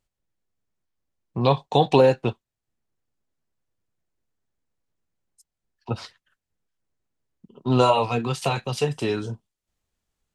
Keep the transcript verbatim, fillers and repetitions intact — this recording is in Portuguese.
No, completo. Não, vai gostar com certeza.